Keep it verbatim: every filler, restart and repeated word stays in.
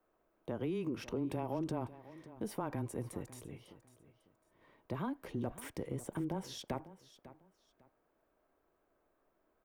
Der Regen strömte herunter, es war ganz entsetzlich. Da klopfte es an das Stadt